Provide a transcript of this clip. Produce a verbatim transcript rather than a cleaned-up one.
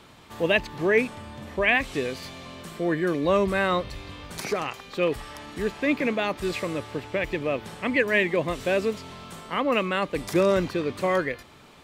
Well, that's great practice for your low mount shot. So you're thinking about this from the perspective of, I'm getting ready to go hunt pheasants. I want to mount the gun to the target.